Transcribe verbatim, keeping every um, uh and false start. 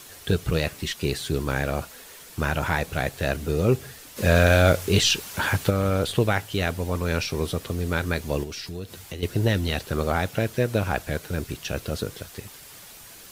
több projekt is készül már a, már a Hypewriterből, Uh, és hát a Szlovákiában van olyan sorozat, ami már megvalósult. Egyébként nem nyerte meg a Hypewriter, de a Hypewriter nem pitchelte az ötletét.